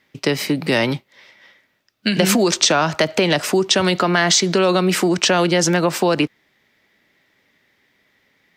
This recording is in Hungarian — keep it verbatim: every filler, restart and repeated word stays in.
függöny. Uh-huh. De furcsa, tehát tényleg furcsa, mondjuk a másik dolog, ami furcsa, ugye ez meg a fordít.